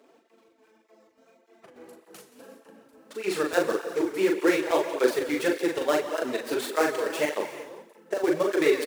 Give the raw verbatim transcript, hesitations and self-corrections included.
Please remember, it would be of great help to us if you just hit the like button and subscribe to our channel. That would motivate us